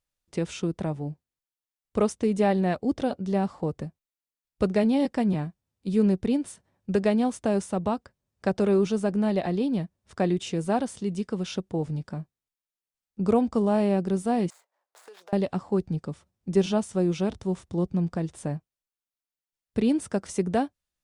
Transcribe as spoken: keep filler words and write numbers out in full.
тевшую траву. Просто идеальное утро для охоты. Подгоняя коня, юный принц догонял стаю собак, которые уже загнали оленя в колючие заросли дикого шиповника. Громко лая и огрызаясь, псы ждали охотников, держа свою жертву в плотном кольце. Принц, как всегда,